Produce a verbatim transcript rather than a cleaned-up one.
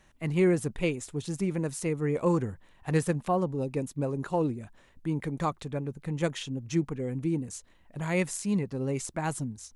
And here is a paste, which is even of savoury odour, and is infallible against melancholia, being concocted under the conjunction of Jupiter and Venus, and I have seen it allay spasms.